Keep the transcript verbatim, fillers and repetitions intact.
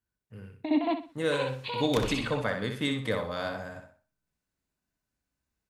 Ừ. Như gu của chị không phải mấy phim kiểu à,